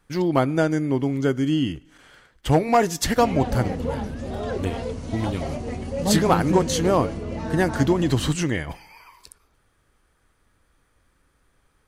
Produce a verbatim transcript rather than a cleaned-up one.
자주 만나는 노동자들이 정말이지 체감 못하는 거예요. 네, 국민연금. 지금 안 거치면 그냥 그 돈이 더 소중해요.